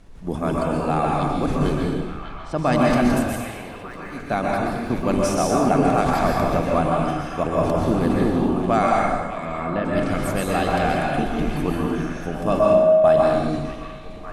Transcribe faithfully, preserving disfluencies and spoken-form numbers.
บุหารของเราวัดหนึ่งสบายดีท่านตามทุกวันเสาร์หลังข่าวประจำวันหวังว่าผู้เป็นผู้ว่าและมีทางแฟนรายการทุกคนผมพ่อไป